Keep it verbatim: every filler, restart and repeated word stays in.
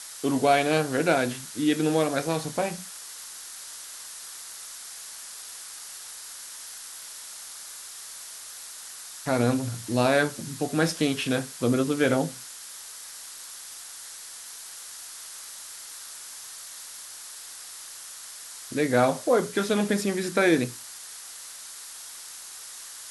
Uruguai, né? Verdade. E ele não mora mais lá, seu pai? Caramba, lá é um pouco mais quente, né? Pelo menos no verão. Legal. Pô, e por que você não pensa em visitar ele?